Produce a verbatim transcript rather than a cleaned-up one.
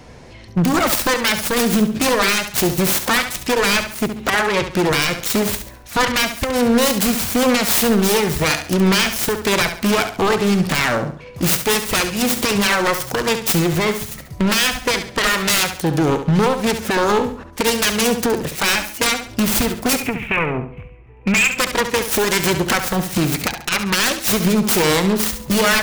Duas formações em Pilates, Squat Pilates e Power Pilates, formação em medicina chinesa e massoterapia oriental, especialista em aulas coletivas, Master Pro Método Move Flow, treinamento fáscia e circuito show. Marta é professora de educação física há mais de vinte anos e é